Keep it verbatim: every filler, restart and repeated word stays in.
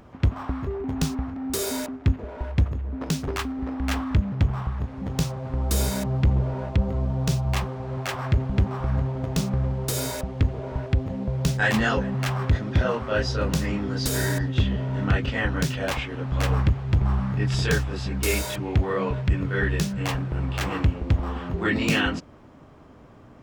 I knelt, compelled by some nameless urge, and my camera captured Apollo. Its surface a gate to a world inverted and uncanny, where neons